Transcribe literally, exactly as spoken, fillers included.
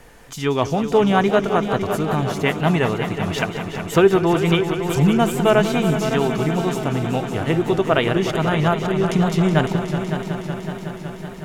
父親が本当にありがたかったと痛感して涙が出てきました。それと同時に、そんな素晴らしい日常を取り戻すためにもやれることからやるしかないなという気持ちになること。